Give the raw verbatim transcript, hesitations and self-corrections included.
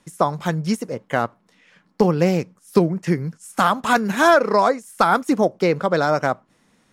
สองพันยี่สิบเอ็ดครับตัวเลขสูงถึง สามพันห้าร้อยสามสิบหก เกมเข้าไปแล้วครับ